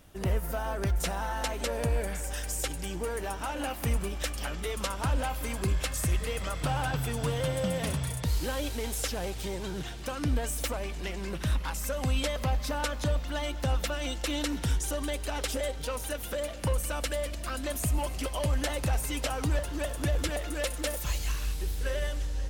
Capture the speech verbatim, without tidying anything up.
Never retire. See the world a holla fi we, tell them a holla fi we, see them a ball fi we. Lightning striking, thunder's frightening. I saw we ever charge up like a Viking. So make a trade, just a fake, bust a bed, and them smoke you out like a cigarette. Red, red, red, red, red. Fire. The flame,